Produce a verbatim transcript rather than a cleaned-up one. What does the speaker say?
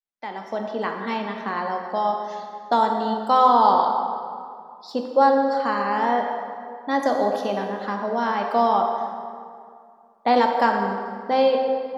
แต่ละคนทีหลังให้นะคะ แล้วก็ตอนนี้ก็ คิดว่าลูกค้าน่าจะโอเคแล้วนะคะ เพราะว่าก็ ได้รับกรรม ได้